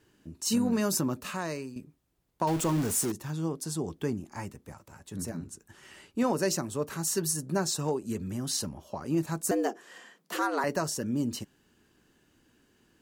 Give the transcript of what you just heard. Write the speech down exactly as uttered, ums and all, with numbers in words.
几乎没有什么太包装的事。他说这是我对你爱的表达，就这样子。嗯、因为我在想说他是不是那时候也没有什么话，因为他真的他来到神面前